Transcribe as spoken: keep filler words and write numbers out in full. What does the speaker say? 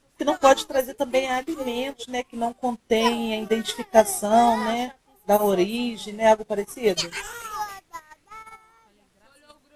que não pode trazer também alimentos, né, que não contém a identificação, né, da origem, né, algo parecido?